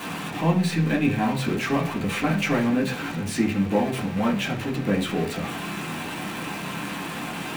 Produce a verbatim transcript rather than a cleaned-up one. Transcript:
Harness him anyhow to a truck with a flat tray on it and see him bowl from Whitechapel to Bayswater.